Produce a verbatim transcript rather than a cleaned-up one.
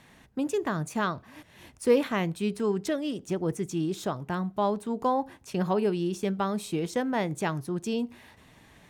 民进党呛嘴喊居住正义，结果自己爽当包租公，请侯友宜先帮学生们降租金。